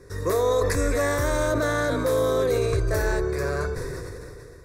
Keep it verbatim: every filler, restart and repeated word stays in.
僕が守りたかった